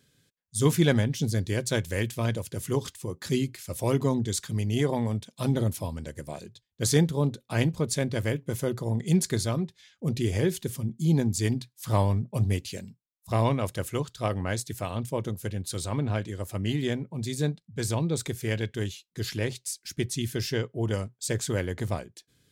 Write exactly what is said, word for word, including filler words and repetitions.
So viele Menschen sind derzeit weltweit auf der Flucht vor Krieg, Verfolgung, Diskriminierung und anderen Formen der Gewalt. Das sind rund ein Prozent der Weltbevölkerung insgesamt und die Hälfte von ihnen sind Frauen und Mädchen. Frauen auf der Flucht tragen meist die Verantwortung für den Zusammenhalt ihrer Familien und sie sind besonders gefährdet durch geschlechtsspezifische oder sexuelle Gewalt.